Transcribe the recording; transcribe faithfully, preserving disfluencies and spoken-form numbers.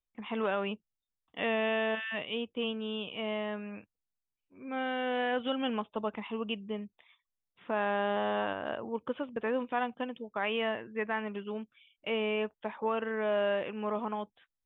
كان حلو قوي. آه ايه تاني؟ آم، ما- ظلم المصطبة كان حلو جدا. ف والقصص بتاعتهم فعلا كانت واقعية زيادة عن اللزوم. آه في حوار آه المراهنات،